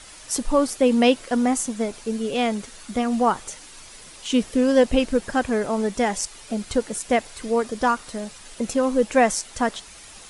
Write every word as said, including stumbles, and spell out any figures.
Suppose they make a mess of it in the end, then what? She threw the paper cutter on the desk and took a step toward the doctor until her dress touched